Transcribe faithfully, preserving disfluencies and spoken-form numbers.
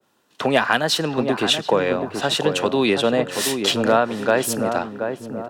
동의 안 하시는 분도 계실 거예요. 사실은 저도 예전에 긴가민가 했습니다.